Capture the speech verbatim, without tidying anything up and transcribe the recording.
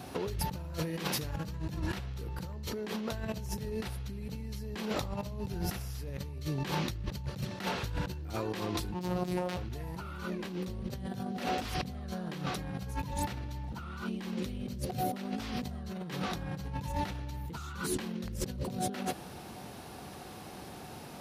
Oh, it's party time. The compromise is pleasing all the same. I want to know your name. Down to dreams before you ever rise. Fish and swim in circles of